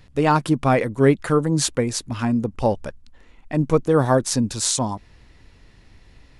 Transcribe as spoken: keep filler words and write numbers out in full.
They occupy a great curving space behind the pulpit and put their hearts into song.